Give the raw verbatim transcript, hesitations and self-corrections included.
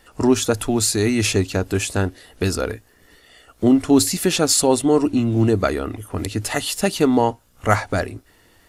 رشد و توسعه شرکت داشتن بذاره. اون توصیفش از سازمان رو اینگونه بیان میکنه که تک تک ما رهبریم.